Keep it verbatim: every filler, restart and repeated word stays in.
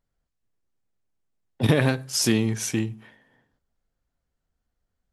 É, sim, sim.